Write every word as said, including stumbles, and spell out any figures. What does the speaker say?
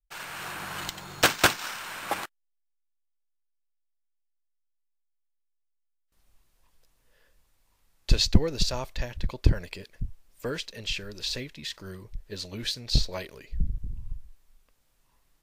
To store the soft tactical tourniquet, first ensure the safety screw is loosened slightly.